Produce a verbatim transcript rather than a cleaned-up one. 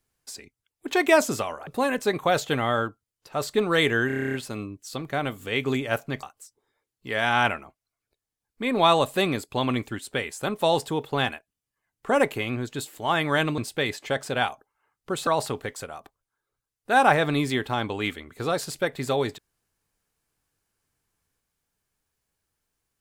which I guess is alright. The planets in question are Tusken Raiders and some kind of vaguely ethnic bots. Yeah, I don't know. Meanwhile, a thing is plummeting through space, then falls to a planet. Predaking, who's just flying randomly in space, checks it out. Purser also picks it up. That I have an easier time believing, because I suspect he's always